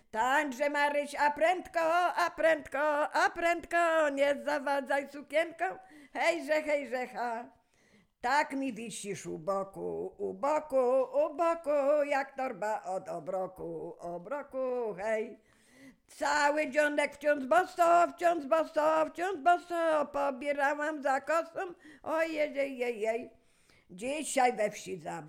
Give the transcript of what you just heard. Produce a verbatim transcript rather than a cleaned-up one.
Tańczę Maryś, a prędko, a prędko, a prędko, nie zawadzaj sukienką, hejże, hejże, ha. Tak mi wisisz u boku, u boku, u boku, jak torba od obroku, obroku, hej. Cały dzionek wciąż boso, wciąż boso, wciąż boso, pobierałam za kosą, ojej, jej, jej. Dzisiaj we wsi za